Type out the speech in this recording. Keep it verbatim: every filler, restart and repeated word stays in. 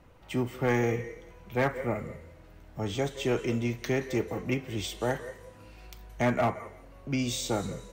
to pay reverence or gesture indicative of deep respect and obeisance